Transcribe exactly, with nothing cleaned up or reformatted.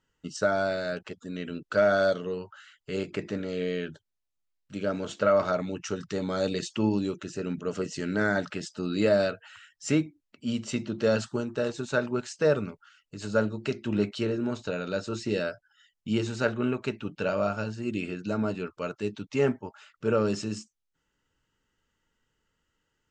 que tener un carro, eh, que tener, digamos, trabajar mucho el tema del estudio, que ser un profesional, que estudiar, ¿sí? Y si tú te das cuenta, eso es algo externo, eso es algo que tú le quieres mostrar a la sociedad. Y eso es algo en lo que tú trabajas y diriges la mayor parte de tu tiempo, pero a veces